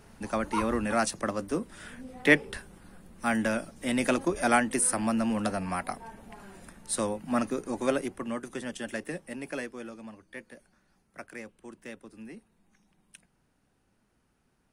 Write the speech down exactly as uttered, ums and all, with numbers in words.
కాబట్టి ఎవరు నిరాశపడవద్దు. TET and ఎన్నికలకు ఎలాంటి సంబంధం ఉండదన్నమాట. సో మనకు ఒకవేళ ఇప్పుడు నోటిఫికేషన్ వచ్చినట్లయితే ఎన్నికలు అయిపోయేలోగా మనకు టెట్ ప్రక్రియ పూర్తి అయిపోతుంది.